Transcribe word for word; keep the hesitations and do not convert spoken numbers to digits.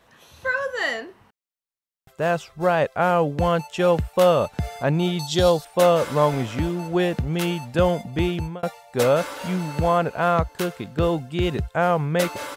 Frozen. That's right, I want your fur. I need your fur, long as you with me, don't be mucker. You want it, I'll cook it, go get it, I'll make it.